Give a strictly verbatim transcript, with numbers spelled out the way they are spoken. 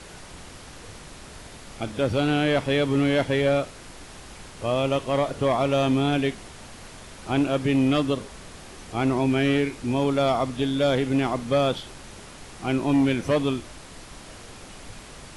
حدثنا يحيى بن يحيى قال قرأت على مالك عن أبي النضر عن عمير مولى عبد الله بن عباس عن أم الفضل